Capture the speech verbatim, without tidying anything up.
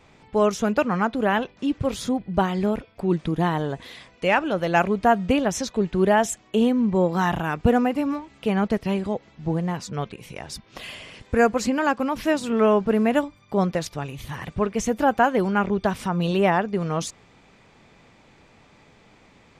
por su entorno natural y por su valor cultural. Te hablo de la Ruta de las Esculturas en Bogarra, pero me temo que no te traigo buenas noticias. Pero por si no la conoces, lo primero, contextualizar, porque se trata de una ruta familiar de unos